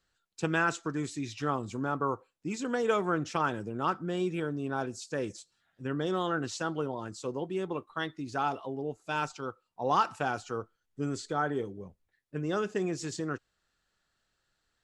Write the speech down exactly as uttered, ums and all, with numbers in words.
to mass produce these drones. Remember, these are made over in China. They're not made here in the United States. They're made on an assembly line, so they'll be able to crank these out a little faster, a lot faster than the Skydio will. And the other thing is this inter